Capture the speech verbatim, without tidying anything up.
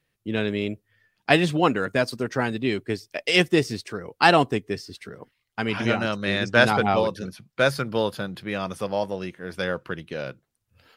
You know what I mean? I just wonder if that's what they're trying to do. Because if this is true, I don't think this is true. I mean, to I don't honest, know, man. Best and Bulletin, Best and Bulletin, to be honest, of all the leakers, they are pretty good.